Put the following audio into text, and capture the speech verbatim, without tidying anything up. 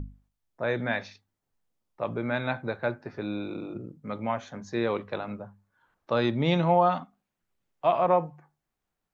طيب ماشي. طب بما انك دخلت في المجموعة الشمسية والكلام ده، طيب مين هو اقرب